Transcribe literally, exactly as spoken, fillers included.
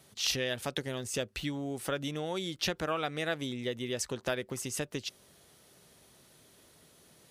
c'è il fatto che non sia più fra di noi, c'è però la meraviglia di riascoltare questi sette